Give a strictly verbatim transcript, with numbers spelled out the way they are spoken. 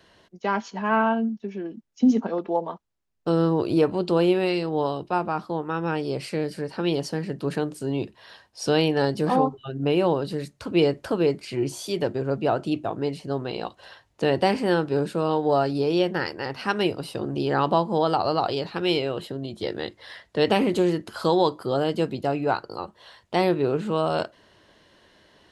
你家其他就是亲戚朋友多吗？嗯，也不多，因为我爸爸和我妈妈也是，就是他们也算是独生子女，所以呢，就是我哦，没有就是特别特别直系的，比如说表弟表妹这些都没有。对，但是呢，比如说我爷爷奶奶他们有兄弟，然后包括我姥姥姥爷他们也有兄弟姐妹。对，但是就是和我隔的就比较远了。但是比如说